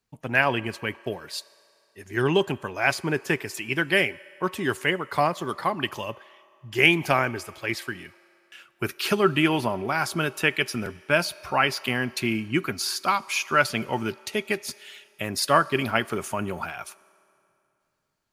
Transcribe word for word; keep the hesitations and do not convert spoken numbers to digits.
finale against Wake Forest. If you're looking for last-minute tickets to either game or to your favorite concert or comedy club, Game Time is the place for you. With killer deals on last-minute tickets and their best price guarantee, you can stop stressing over the tickets and start getting hyped for the fun you'll have.